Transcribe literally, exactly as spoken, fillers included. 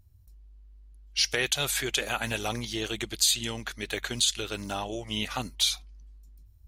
Später führte er eine langjährige Beziehung mit der Künstlerin Naomi Hunt.